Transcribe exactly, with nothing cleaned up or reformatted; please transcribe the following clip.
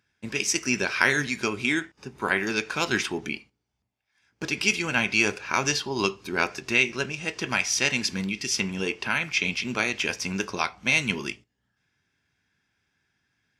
And basically, the higher you go here, the brighter the colors will be. But to give you an idea of how this will look throughout the day, let me head to my settings menu to simulate time changing by adjusting the clock manually.